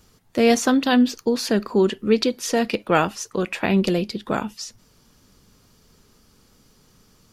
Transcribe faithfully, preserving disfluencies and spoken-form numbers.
They are sometimes also called rigid circuit graphs or triangulated graphs.